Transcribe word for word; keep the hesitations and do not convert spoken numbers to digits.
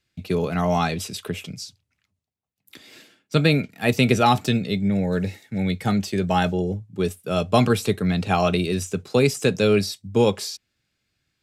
in our lives as Christians. Something I think is often ignored when we come to the Bible with uh, bumper sticker mentality is the place that those books